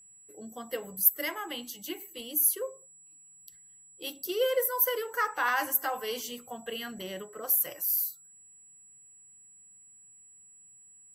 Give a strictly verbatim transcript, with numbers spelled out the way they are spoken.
um conteúdo extremamente difícil e que eles não seriam capazes, talvez, de compreender o processo.